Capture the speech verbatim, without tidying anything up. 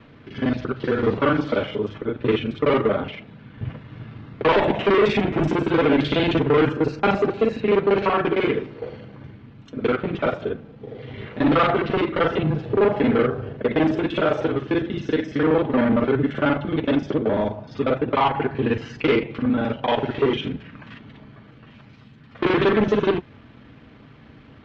to transfer care to a burn specialist for the patient's road rash. Qualification consisted of an exchange of words, the specificity of which are debated. They're contested. And Doctor Tate pressing his forefinger against the chest of a fifty-six-year-old grandmother who trapped him against a wall so that the doctor could escape from that altercation. There are differences in